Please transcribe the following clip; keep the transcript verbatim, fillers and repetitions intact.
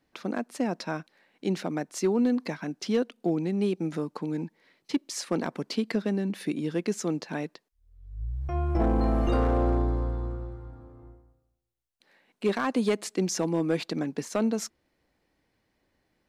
von Azerta. Informationen garantiert ohne Nebenwirkungen. Tipps von Apothekerinnen für Ihre Gesundheit. Gerade jetzt im Sommer möchte man besonders